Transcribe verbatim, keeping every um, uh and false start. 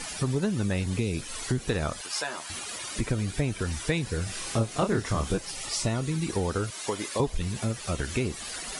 From within the main gate drifted out the sound, becoming fainter and fainter, of other trumpets sounding the order for the opening of other gates.